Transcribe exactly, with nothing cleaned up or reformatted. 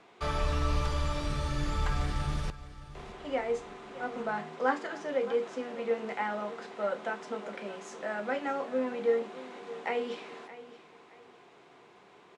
Hey guys, welcome back. Last episode I did seem to be doing the airlocks, but that's not the case. Uh, right now what we're going to be doing, I